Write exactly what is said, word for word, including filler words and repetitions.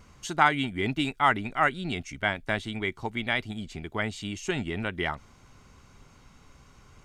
世大运原定二零二一年举办，但是因为 COVID 十九 疫情的关系，顺延了两